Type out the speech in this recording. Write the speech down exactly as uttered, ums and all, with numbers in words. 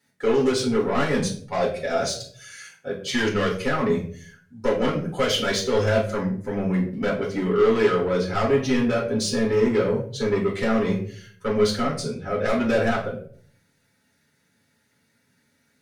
Go listen to Ryan's podcast, uh, Cheers North County. But one question I still had from, from when we met with you earlier was, how did you end up in San Diego, San Diego County from Wisconsin? How, how did that happen?